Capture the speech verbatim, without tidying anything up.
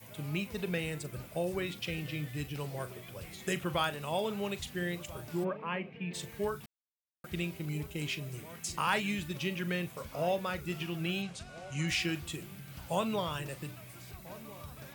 to meet the demands of an always changing digital marketplace. They provide an all-in-one experience for your I T support, marketing, communication needs. I use the Ginger Men for all my digital needs. You should too. Online at the